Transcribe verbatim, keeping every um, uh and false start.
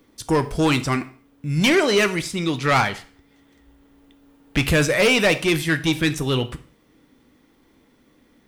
score points on nearly every single drive. Because A, that gives your defense a little